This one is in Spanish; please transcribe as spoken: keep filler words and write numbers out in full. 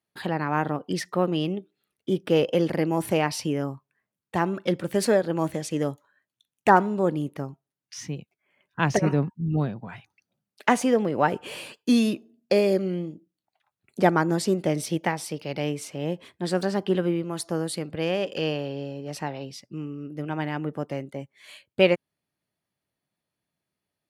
Ángela Navarro, Is Coming, y que el remoce ha sido tan, el proceso de remoce ha sido tan bonito. Sí, ha tan, sido muy guay. Ha sido muy guay. Y eh, llamadnos intensitas si queréis, ¿eh? Nosotras aquí lo vivimos todo siempre, eh, ya sabéis, de una manera muy potente. Pero